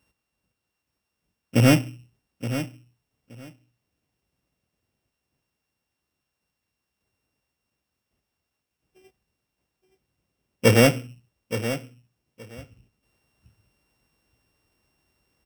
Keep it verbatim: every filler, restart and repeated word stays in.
Uhum. Uhum. Uhum. Uhum. Uhum. Uhum.